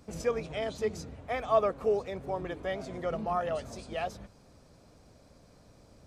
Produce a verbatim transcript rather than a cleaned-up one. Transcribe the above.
silly antics, and other cool informative things. You can go to Mario at C E S.